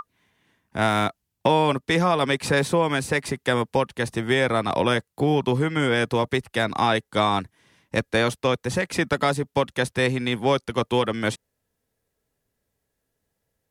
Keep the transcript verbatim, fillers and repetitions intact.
Ää, on pihalla, miksei Suomen seksikkäämmän podcastin vieraana ole kuultu hymyeetua pitkään aikaan. Että jos toitte seksin takaisin podcasteihin, niin voitteko tuoda myös